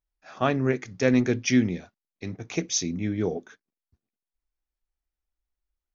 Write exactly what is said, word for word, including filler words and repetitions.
Heinrich Denninger Junior in Poughkeepsie, New York.